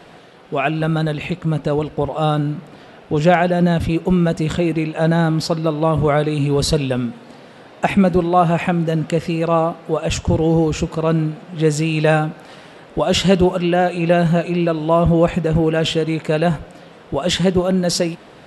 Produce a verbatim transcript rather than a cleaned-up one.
وعلمنا الحكمة والقرآن وجعلنا في أمة خير الأنام صلى الله عليه وسلم. أحمد الله حمدا كثيرا وأشكره شكرا جزيلا، وأشهد أن لا إله إلا الله وحده لا شريك له، وأشهد أن سيدنا